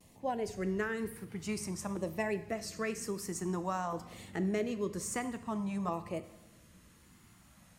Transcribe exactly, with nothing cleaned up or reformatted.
One is renowned for producing some of the very best racehorses in the world, and many will descend upon Newmarket.